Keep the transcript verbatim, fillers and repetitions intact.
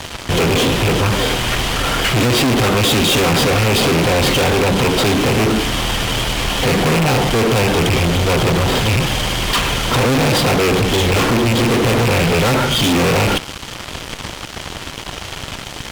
嬉しい楽しい幸せ愛してる大好きありがとうついてるでこれがアップデータイトルになってますね。拡大されるときにひゃくにじゅうデータぐらいでラッキーをラッキー